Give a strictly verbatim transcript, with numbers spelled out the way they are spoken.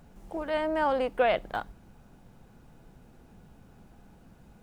กูได้เมลรีเกรดอะ